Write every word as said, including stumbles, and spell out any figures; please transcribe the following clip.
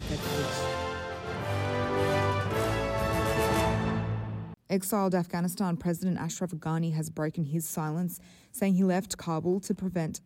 Exiled Afghanistan President Ashraf Ghani has broken his silence, saying he left Kabul to prevent